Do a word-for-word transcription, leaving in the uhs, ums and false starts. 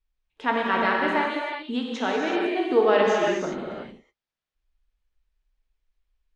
کمی قدم بزنید، یک چای بریزید و دوباره شروع کنید.